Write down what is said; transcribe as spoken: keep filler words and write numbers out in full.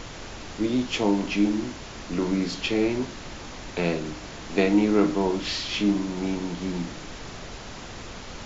Wee Chong Jin, Louis Chen, and Venerable Shi Ming Yi.